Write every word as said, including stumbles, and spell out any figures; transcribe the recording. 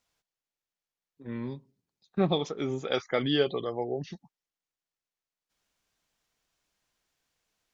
Mhm. Ist es eskaliert oder warum?